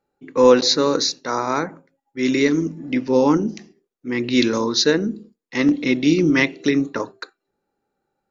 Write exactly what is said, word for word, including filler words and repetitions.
It also starred William Devane, Maggie Lawson and Eddie McClintock.